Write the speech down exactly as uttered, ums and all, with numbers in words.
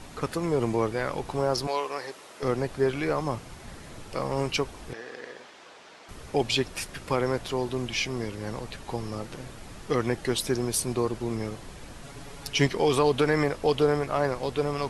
Katılmıyorum bu arada. Yani okuma yazma oranı hep örnek veriliyor ama ben onun çok e, objektif bir parametre olduğunu düşünmüyorum yani o tip konularda. Örnek gösterilmesini doğru bulmuyorum. Çünkü o, o dönemin o dönemin aynen o dönemin